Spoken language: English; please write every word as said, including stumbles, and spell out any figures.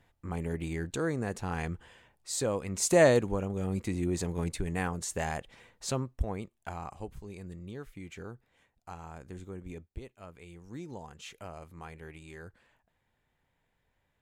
my nerdy year during that time. So instead, what I'm going to do is I'm going to announce that some point, uh, hopefully in the near future, uh, there's going to be a bit of a relaunch of my nerdy year.